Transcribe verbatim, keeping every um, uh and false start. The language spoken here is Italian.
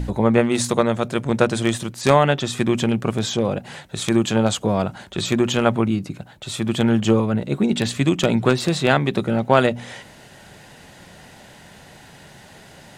Come abbiamo visto quando abbiamo fatto le puntate sull'istruzione, c'è sfiducia nel professore, c'è sfiducia nella scuola, c'è sfiducia nella politica, c'è sfiducia nel giovane e quindi c'è sfiducia in qualsiasi ambito nella quale